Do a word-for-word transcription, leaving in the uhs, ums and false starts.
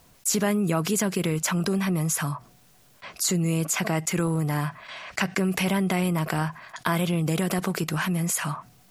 집안 여기저기를 정돈하면서 준우의 차가 들어오나 가끔 베란다에 나가 아래를 내려다보기도 하면서